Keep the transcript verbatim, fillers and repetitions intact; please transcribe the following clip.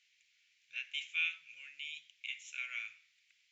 Latifah, Murni, and Sarah.